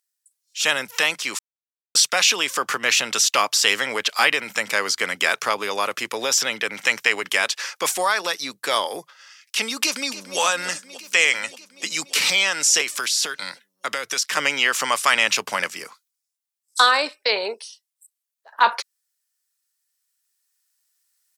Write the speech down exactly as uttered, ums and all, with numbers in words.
Shannon, thank you, especially for permission to stop saving, which I didn't think I was going to get. Probably a lot of people listening didn't think they would get. Before I let you go, can you give me give me, one give me, thing give me, that you can say for certain about this coming year from a financial point of view? I think the upcoming